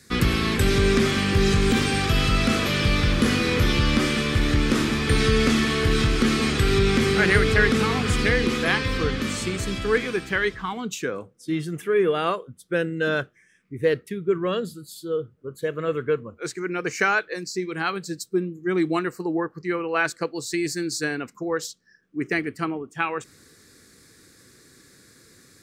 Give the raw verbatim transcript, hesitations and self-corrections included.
All right, here with Terry Collins. Terry's back for season three of the Terry Collins Show. Season three, Lyle. It's been uh, we've had two good runs. Let's uh, let's have another good one. Let's give it another shot and see what happens. It's been really wonderful to work with you over the last couple of seasons, and of course, we thank the Tunnel to Towers.